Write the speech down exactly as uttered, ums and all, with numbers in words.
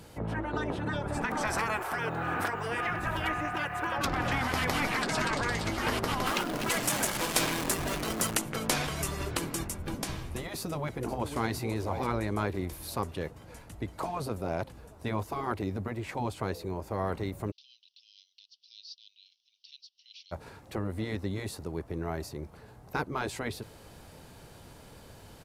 Tribulation out. Sticks his head in front from the edge. Utilises that turn of a Jubilee wicket celebrate. The use of the whip in horse racing is a highly emotive subject. Because of that, the authority, the British Horse Racing Authority, from to review the use of the whip in racing. That most recent